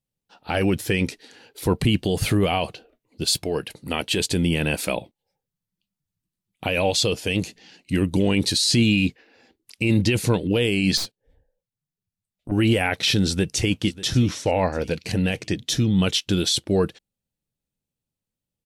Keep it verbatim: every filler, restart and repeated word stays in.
I would think, for people throughout the sport, not just in the N F L. I also think you're going to see, in different ways, reactions that take it too far, that connect it too much to the sport.